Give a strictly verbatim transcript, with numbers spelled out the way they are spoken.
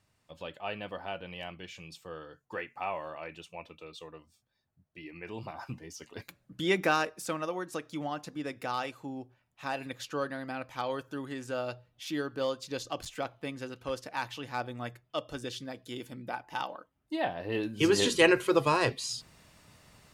of like, I never had any ambitions for great power. I just wanted to sort of be a middleman, basically. Be a guy. So in other words, like, you want to be the guy who had an extraordinary amount of power through his uh, sheer ability to just obstruct things, as opposed to actually having like a position that gave him that power. Yeah. His, he was his... just in it for the vibes.